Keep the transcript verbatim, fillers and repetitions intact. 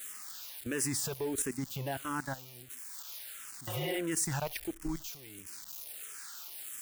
Mezi sebou se děti nehádají, vzájemně si hračku půjčují.